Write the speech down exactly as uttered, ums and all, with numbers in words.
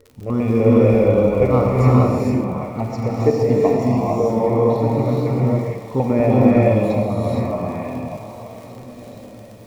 Anzi, anzi, concetti basici come